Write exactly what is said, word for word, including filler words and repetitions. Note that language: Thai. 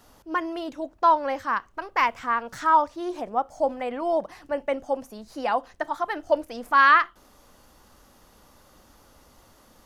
มันมีทุกตรงเลยค่ะตั้งแต่ทางเข้าที่เห็นว่าพรมในรูปมันเป็นพรมสีเขียวแต่พอเขาเป็นพรมสีฟ้า